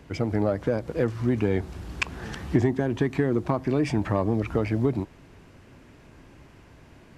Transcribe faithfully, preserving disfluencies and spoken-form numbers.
or something like that, but every day. You think that would take care of the population problem, but of course it wouldn't.